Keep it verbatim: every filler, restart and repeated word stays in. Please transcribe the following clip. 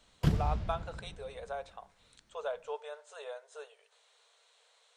图拉班和黑德也在场，坐在桌边自言自语。